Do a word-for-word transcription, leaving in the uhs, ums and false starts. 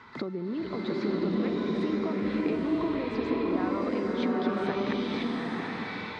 de mil ochocientos veinticinco en un congreso celebrado en Chuquisaca.